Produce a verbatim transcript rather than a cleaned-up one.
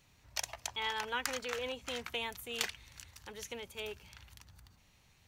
And I'm not going to do anything fancy. I'm just going to take